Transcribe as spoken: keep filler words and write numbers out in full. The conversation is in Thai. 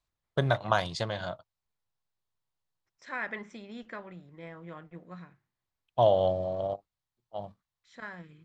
เป็นหนังใหม่ใช่ไหมฮะใช่เป็นซีรีส์เกาหลีแนวย้อนยุคอะค่ะอ๋ออ๋อใช่